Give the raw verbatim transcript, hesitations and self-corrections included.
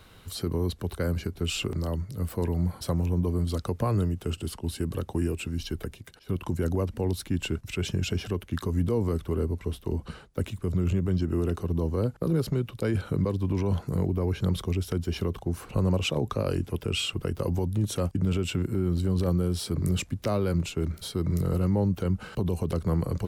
Spotkałem się też na forum samorządowym w Zakopanem i też dyskusje. Brakuje oczywiście takich środków jak Ład Polski, czy wcześniejsze środki covidowe, które po prostu takich pewno już nie będzie były rekordowe. Natomiast my tutaj bardzo dużo udało się nam skorzystać ze środków pana marszałka i to też tutaj ta obwodnica, inne rzeczy związane z szpitalem, czy z remontem. Po dochodach nam